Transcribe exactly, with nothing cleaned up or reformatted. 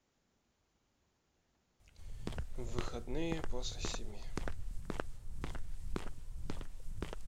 В выходные после семи.